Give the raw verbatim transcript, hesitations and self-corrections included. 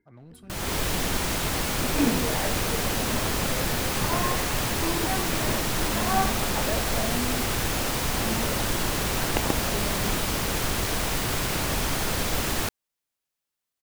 农村。